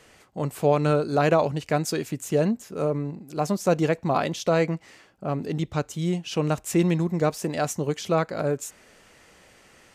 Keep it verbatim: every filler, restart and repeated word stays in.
und vorne leider auch nicht ganz so effizient. Ähm, lass uns da direkt mal einsteigen ähm, in die Partie. Schon nach zehn Minuten gab es den ersten Rückschlag, als